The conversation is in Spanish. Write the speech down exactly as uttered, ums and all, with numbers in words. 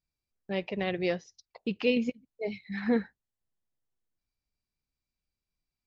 Ay, qué nervios. ¿Y qué hiciste?